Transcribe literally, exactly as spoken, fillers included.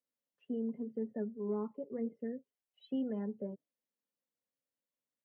Team consists of Rocket Racer, She-Man Thing,